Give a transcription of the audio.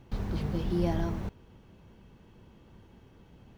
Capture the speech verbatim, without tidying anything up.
กูก็เฮียแล้ว